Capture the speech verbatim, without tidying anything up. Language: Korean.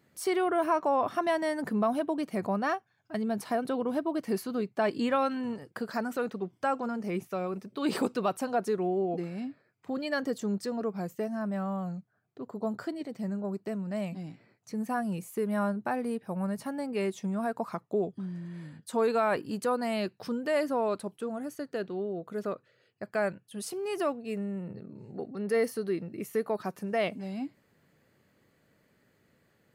치료를 하고 하면은 금방 회복이 되거나 아니면 자연적으로 회복이 될 수도 있다. 이런 그 가능성이 더 높다고는 돼 있어요. 근데 또 이것도 마찬가지로 네. 본인한테 중증으로 발생하면 또 그건 큰일이 되는 거기 때문에 네. 증상이 있으면 빨리 병원을 찾는 게 중요할 것 같고 음. 저희가 이전에 군대에서 접종을 했을 때도 그래서 약간 좀 심리적인 뭐 문제일 수도 있, 있을 것 같은데 네.